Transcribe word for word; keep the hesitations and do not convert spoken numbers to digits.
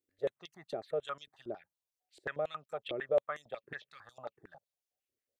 ଯେତିକି ଚାଷ ଜମି ଥିଲା, ସେମାନଙ୍କ ଚଳିବା ପାଇଁ ଯଥେଷ୍ଟ ହେଉନଥିଲା ।